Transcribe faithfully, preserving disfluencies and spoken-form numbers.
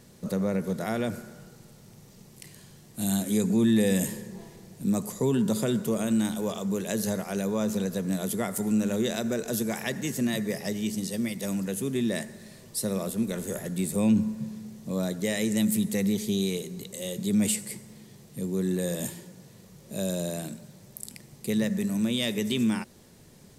تبارك وتعالى يقول مكحول دخلت أنا وأبو الأزهر على واثلة بن الأسقع فقلنا له يا أبا الأسقع حدثنا بحديث سمعته من رسول الله صلى الله عليه وسلم. قال في حديثهم وجاء أيضا في تاريخ دمشق يقول كلاب بن أمية قديم مع